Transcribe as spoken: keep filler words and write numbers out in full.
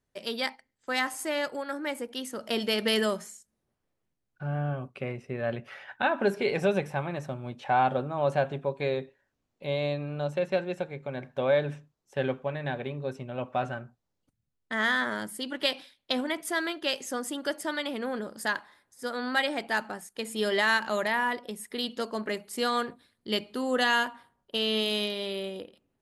Ella fue hace unos meses que hizo el de B dos. Ah, ok, sí, dale. Ah, pero es que esos exámenes son muy charros, ¿no? O sea, tipo que, eh, no sé si has visto que con el TOEFL se lo ponen a gringos y no lo pasan. Ah, sí, porque es un examen que son cinco exámenes en uno, o sea, son varias etapas, que si ola- oral, escrito, comprensión, lectura, eh,